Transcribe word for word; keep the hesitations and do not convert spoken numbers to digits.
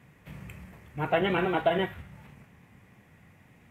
Matanya mana matanya?